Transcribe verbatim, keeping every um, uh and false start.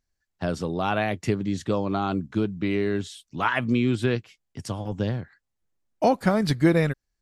has a lot of activities going on, good beers, live music. It's all there. All kinds of good energy.